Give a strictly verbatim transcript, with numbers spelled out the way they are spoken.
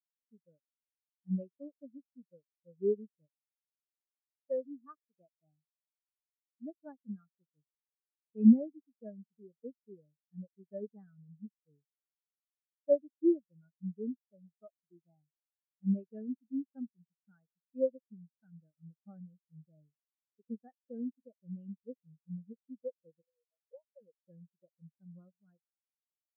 history books, and they thought the history books were really thick. So we have to get there. Look like a narcissist. They know this is going to be a big deal and it will go down in history. So the two of them are convinced they have got to be there, and they're going to do something to try to steal the king's thunder on the coronation day, because that's going to get their names written in the history book they believe, and also it's going to get them some worldwide